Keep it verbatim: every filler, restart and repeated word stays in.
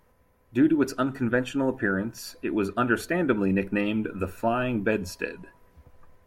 Due to its unconventional appearance, it was understandably nicknamed the "Flying Bedstead".